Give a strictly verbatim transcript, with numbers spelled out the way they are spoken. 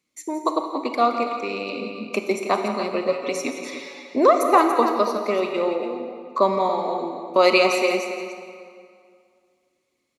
Es un poco complicado que te que te estafen con el verdad precio. No es tan costoso, creo yo, como podría ser, este